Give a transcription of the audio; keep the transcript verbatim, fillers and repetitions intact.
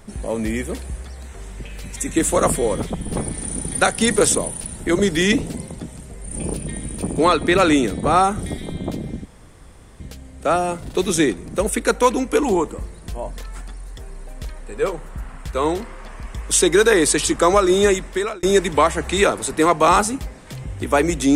Ao nível. Estiquei fora a fora. Daqui, pessoal, eu medi com a, pela linha. Pá. Tá? Todos eles. Então fica todo um pelo outro. Ó. Ó. Entendeu? Então, o segredo é esse. Esticar uma linha e pela linha de baixo aqui, ó, você tem uma base e vai medindo.